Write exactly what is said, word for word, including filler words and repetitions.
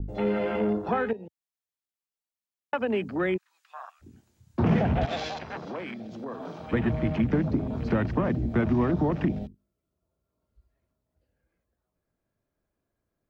Pardon me. Have any great poupon? Wayne's World. Rated P G thirteen. Starts Friday, February fourteenth.